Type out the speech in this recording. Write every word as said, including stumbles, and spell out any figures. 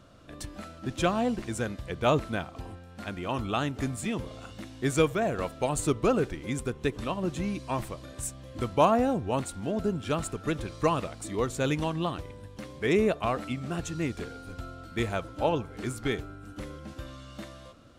The child is an adult now, and the online consumer is aware of possibilities that technology offers. The buyer wants more than just the printed products you are selling online. They are imaginative. They have always been.